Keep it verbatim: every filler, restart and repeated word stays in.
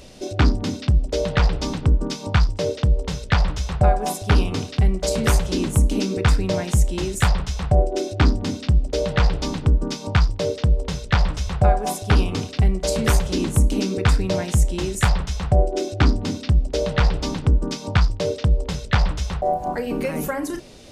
I was skiing and two skis came between my skis. I was skiing and two skis came between my skis. Are you good Hi. friends with